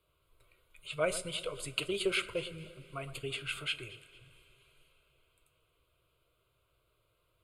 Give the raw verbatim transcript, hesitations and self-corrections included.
Ich weiß nicht, ob Sie Griechisch sprechen und mein Griechisch verstehen.